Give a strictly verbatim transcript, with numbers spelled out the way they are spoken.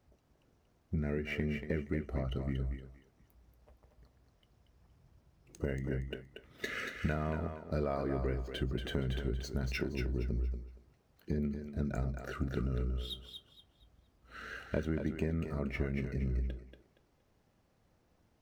nourishing every part of you. Very good. Now allow your breath to return to its natural rhythm, in and out through the nose, as we begin our journey inward.